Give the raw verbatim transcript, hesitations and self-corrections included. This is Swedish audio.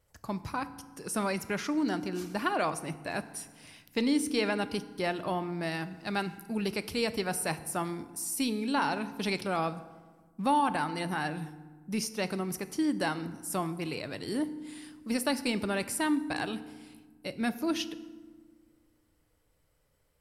Kompakt som var inspirationen till det här avsnittet. För ni skrev en artikel om ja, men, olika kreativa sätt som singlar försöker klara av vardagen i den här dystra ekonomiska tiden som vi lever i. Och vi ska strax gå in på några exempel. Men först